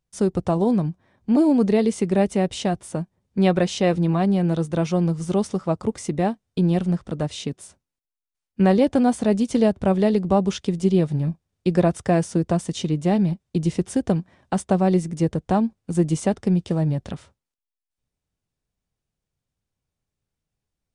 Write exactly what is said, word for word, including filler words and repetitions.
и по талонам, мы умудрялись играть и общаться, не обращая внимания на раздраженных взрослых вокруг себя и нервных продавщиц. На лето нас родители отправляли к бабушке в деревню, и городская суета с очередями и дефицитом оставались где-то там, за десятками километров.